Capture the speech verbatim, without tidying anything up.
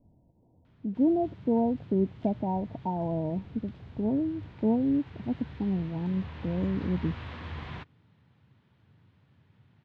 Do make sure to check out our is it stories. Stories. If I could find one story, it would be